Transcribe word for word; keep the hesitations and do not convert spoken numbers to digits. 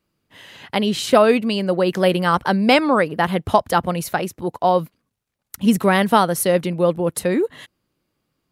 And he showed me in the week leading up a memory that had popped up on his Facebook of his grandfather served in World War Two.